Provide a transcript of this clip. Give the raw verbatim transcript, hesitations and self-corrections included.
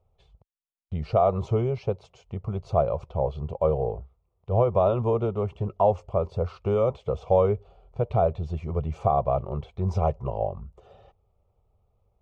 Die Schadenshöhe schätzt die Polizei auf tausend Euro. Der Heuballen wurde durch den Aufprall zerstört, das Heu verteilte sich über die Fahrbahn und den Seitenraum.